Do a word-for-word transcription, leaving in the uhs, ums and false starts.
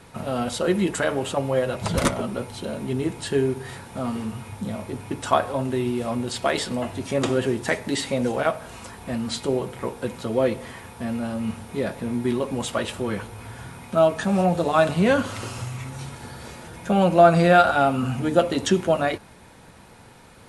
Uh, so if you travel somewhere that's uh, that's uh, you need to um, you know it, it tight on the on the space, and you can virtually take this handle out and store it away, and um, yeah, it can be a lot more space for you. Now come along the line here. Come along the line here. Um, we got the two point eight.